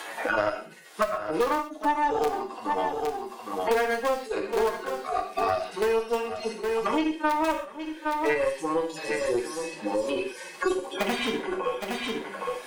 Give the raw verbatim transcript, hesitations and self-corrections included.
だから、まあ、驚くところを、これに関してどうするか、それをとアメリカは、えー、その季節に、ちょっと厳しいところ、厳しいところ。